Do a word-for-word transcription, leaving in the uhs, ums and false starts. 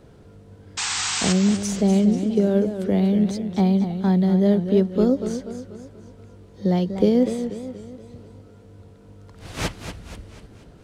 and send your friends and another people like this.